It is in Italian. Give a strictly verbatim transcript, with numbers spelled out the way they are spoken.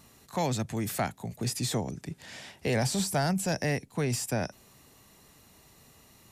cosa poi fa con questi soldi? E la sostanza è questa: